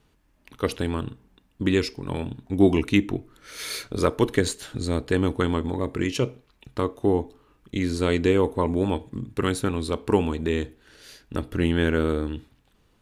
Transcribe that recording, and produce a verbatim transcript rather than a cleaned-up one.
kao što imam bilješku na ovom Google Keepu za podcast, za teme o kojima bi mogao pričati, tako i za ideje oko albuma, prvenstveno za promo ideje. Na primjer,